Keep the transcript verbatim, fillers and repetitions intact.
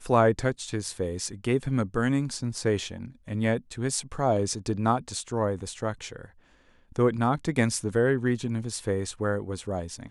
fly touched his face, it gave him a burning sensation, and yet, to his surprise, it did not destroy the structure, though it knocked against the very region of his face where it was rising.